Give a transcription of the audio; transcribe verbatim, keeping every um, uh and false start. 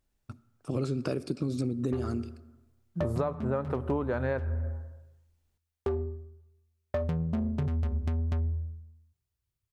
فخلاص انت عرفت تنظم الدنيا عندك. بالظبط زي ما انت بتقول، يعني هي